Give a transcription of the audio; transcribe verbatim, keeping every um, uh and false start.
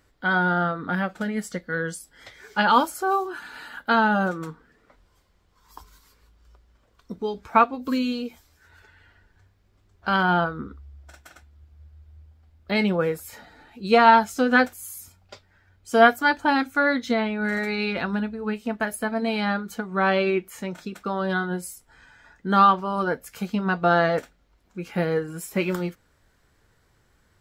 Um, I have plenty of stickers. I also um, will probably, um, anyways, yeah, so that's, so that's my plan for January. I'm going to be waking up at seven A M to write and keep going on this novel that's kicking my butt because it's taking me